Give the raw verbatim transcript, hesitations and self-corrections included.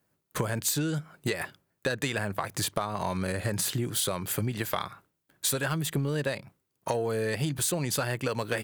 På hans side, ja, der deler han faktisk bare om øh, hans liv som familiefar. Så det er ham, vi skal møde i dag. Og øh, helt personligt, så har jeg glædet mig